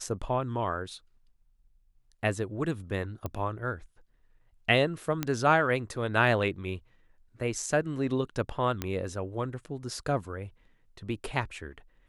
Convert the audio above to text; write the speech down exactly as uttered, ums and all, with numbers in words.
upon Mars as it would have been upon Earth, and from desiring to annihilate me, they suddenly looked upon me as a wonderful discovery to be captured